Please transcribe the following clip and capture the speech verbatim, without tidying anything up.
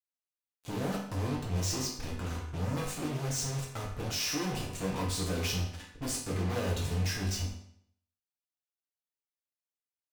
What made Missus Piglet muffling herself up and shrinking from observation was but a word of entreaty.